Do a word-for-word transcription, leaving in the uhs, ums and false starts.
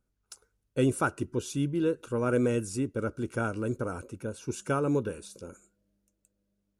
È infatti possibile trovare mezzi per applicarla in pratica su scala modesta.